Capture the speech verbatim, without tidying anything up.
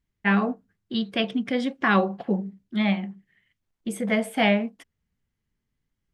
Tal, e técnicas de palco. É, e se der certo.